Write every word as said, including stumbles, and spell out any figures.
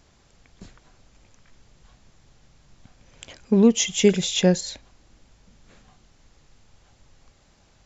лучше через час